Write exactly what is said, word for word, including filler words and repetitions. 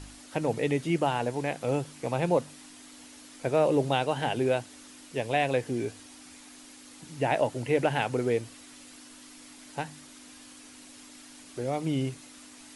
ขนม Energy Bar อะไรพวกนี้เออเก็บมาให้หมดแล้วก็ลงมาก็หาเรืออย่างแรกเลยคือย้ายออกกรุงเทพแล้วหาบริเวณฮะแปลว่ามี